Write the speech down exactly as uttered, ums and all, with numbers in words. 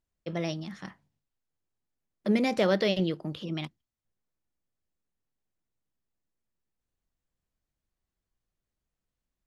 อะไรอย่างเงี้ยค่ะแต่ไม่แน่ใจว่าตัวเองอยู่กรุงเทพไหมนะ